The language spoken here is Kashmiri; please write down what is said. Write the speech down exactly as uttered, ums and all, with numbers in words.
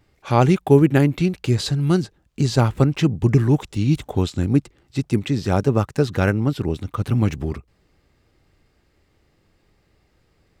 حالٕے کووڈ نٔینٹیٖن کیسن منٛز اضافن چھ بُڈٕ لوٗکھ تیٖتۍ کھوژنٲومٕتۍ ز تم چھ زیادٕ وقتس گرن منٛز روزنہٕ خٲطرٕ مجبور۔